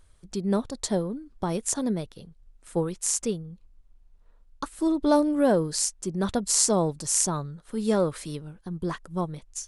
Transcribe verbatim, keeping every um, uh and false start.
It did not atone by its honey-making for its sting. A full-blown rose did not absolve the sun for yellow fever and black vomit.